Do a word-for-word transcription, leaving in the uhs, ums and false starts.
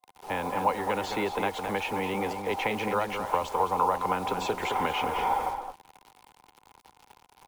And, and what you're going to see at the next commission meeting is a change in direction for us that we're going to recommend to the Citrus Commission.